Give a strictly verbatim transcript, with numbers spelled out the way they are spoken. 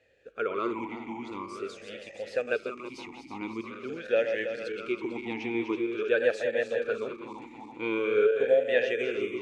Alors là, le module douze, hein, c'est celui qui concerne la compétition. Dans le module douze, là, je vais vous expliquer comment bien gérer votre dernière semaine d'entraînement, euh, comment bien gérer les